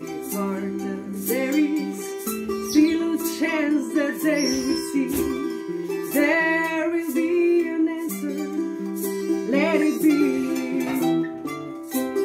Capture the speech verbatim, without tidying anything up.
These are the very little chance that they receive. There will be an answer. Let it be.